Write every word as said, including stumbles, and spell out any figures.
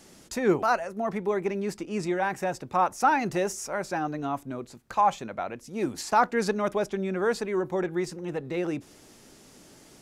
Two. But as more people are getting used to easier access to pot, scientists are sounding off notes of caution about its use. Doctors at Northwestern University reported recently that daily